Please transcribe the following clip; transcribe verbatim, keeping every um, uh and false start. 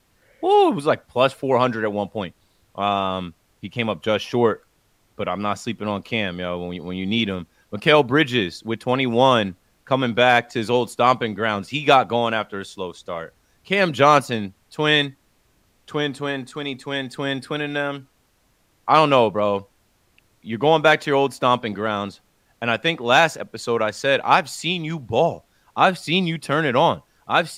Oh, it was like plus four hundred at one point. Um, he came up just short, but I'm not sleeping on Cam, yo, when you, when you need him. Mikal Bridges with twenty-one, coming back to his old stomping grounds. He got going after a slow start. Cam Johnson, twin, twin, twin, twinny, twin, twin, twinning them. I don't know, bro. You're going back to your old stomping grounds. And I think last episode I said, I've seen you ball. I've seen you turn it on. I've